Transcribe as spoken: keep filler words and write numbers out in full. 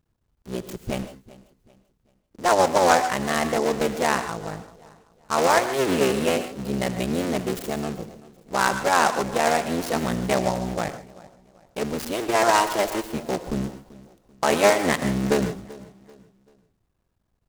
yɛtipɛn. Da wɔbɔwar anaadɛ wɔbɛgya awar. Awar ne wieyɛ gyina benyin na besia no do wɔ abere a obiara nhyɛ hɔn dɛ wɔn war. Ebusua biara ahyɛ fi okun, ɔyer na mbam.